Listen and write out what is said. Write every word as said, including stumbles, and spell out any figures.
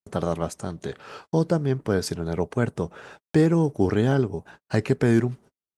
tardar bastante. O también puedes ir a un aeropuerto. Pero ocurre algo, hay que pedir un